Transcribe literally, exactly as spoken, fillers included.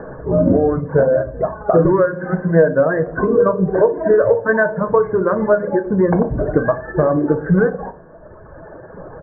Und äh, ja, zur Not müssen wir da jetzt trinken noch einen Cocktail, auch wenn der Tag heute so langweilig ist und wir nichts gemacht haben, gefühlt.